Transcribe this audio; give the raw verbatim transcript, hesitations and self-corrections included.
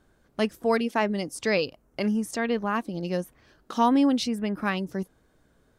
like forty-five minutes straight. And he started laughing and he goes, call me when she's been crying for